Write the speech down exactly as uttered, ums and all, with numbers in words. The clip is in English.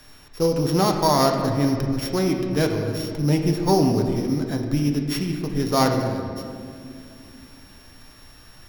So it was not hard for him to persuade Daedalus to make his home with him and be the chief of his artisans.